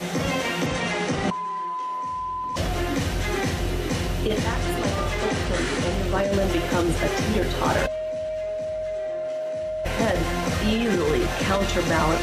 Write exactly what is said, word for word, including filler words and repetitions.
It acts like a fulcrum and the violin becomes a teeter-totter. Head easily counterbalance